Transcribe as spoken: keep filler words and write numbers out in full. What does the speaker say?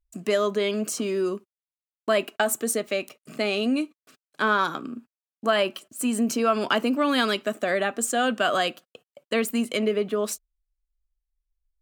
building to, like, a specific thing. Um, like, season two, I'm, I think we're only on, like, the third episode, but, like, there's these individual